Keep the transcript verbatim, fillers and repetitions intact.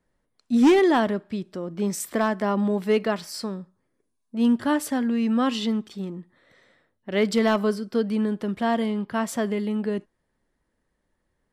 El a răpit-o din strada Mauvais Garçon, din casa lui Margentin. Regele a văzut-o din întâmplare în casa de lângă